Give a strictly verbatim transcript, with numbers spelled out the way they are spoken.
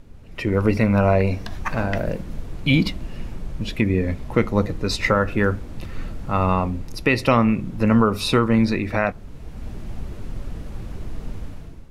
to everything that I uh, eat. I'll just give you a quick look at this chart here. Um, it's based on the number of servings that you've had.